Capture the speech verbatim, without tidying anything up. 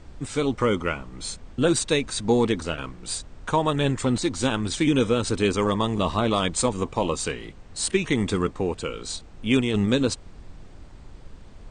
Fill programs. Low-stakes board exams. Common entrance exams for universities are among the highlights of the policy. Speaking to reporters, Union Minister